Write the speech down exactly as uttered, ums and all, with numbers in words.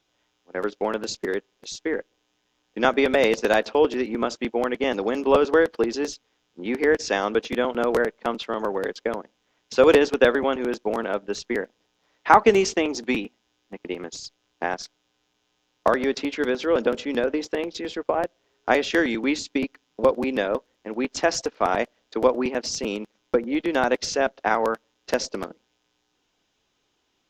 Whatever is born of the Spirit is spirit. Do not be amazed that I told you that you must be born again. The wind blows where it pleases, and you hear its sound, but you don't know where it comes from or where it's going. So it is with everyone who is born of the Spirit. How can these things be? Nicodemus asked. Are you a teacher of Israel, and don't you know these things? Jesus replied. I assure you, we speak what we know, and we testify to what we have seen, but you do not accept our testimony.